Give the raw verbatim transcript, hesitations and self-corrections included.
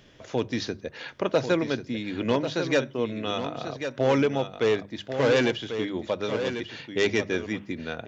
φωτίσετε. Πρώτα φωτίσετε. θέλουμε τη γνώμη σας για τον σας για πόλεμο περί της προέλευσης του ιού. Φαντάζομαι ότι έχετε δει την